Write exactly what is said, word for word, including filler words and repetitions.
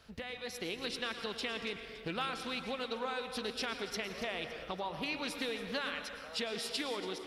Davis, the English national champion, who last week won on the road to the Trafford ten K, and while he was doing that, Joe Stewart was